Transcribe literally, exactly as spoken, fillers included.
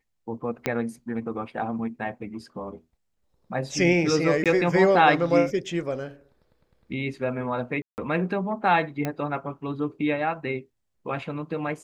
por conta que era uma disciplina que eu gostava muito na época de escola. Mas de Sim, sim, aí filosofia eu ve- tenho veio a vontade memória de. afetiva, né? Isso, é a memória afetiva. Mas eu tenho vontade de retornar para a filosofia E A D. Eu acho que eu não tenho mais